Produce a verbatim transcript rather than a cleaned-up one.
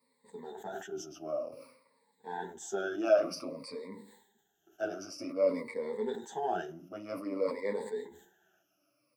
the manufacturers as well. And so, yeah, it was daunting, and it was a steep learning curve. And at the time, whenever you're learning anything,